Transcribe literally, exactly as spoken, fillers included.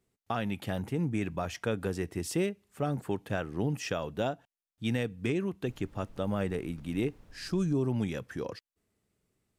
Aynı kentin bir başka gazetesi Frankfurter Rundschau'da yine Beyrut'taki patlamayla ilgili şu yorumu yapıyor.